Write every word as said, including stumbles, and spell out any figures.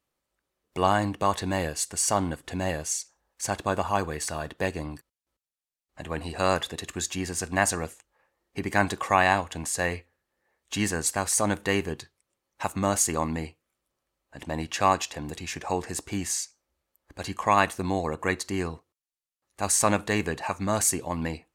Blind Bartimaeus, the son of Timaeus, sat by the highway side begging. And when he heard that it was Jesus of Nazareth, he began to cry out and say, Jesus, thou son of David, have mercy on me. And many charged him that he should hold his peace. But he cried the more a great deal, Thou son of David, have mercy on me.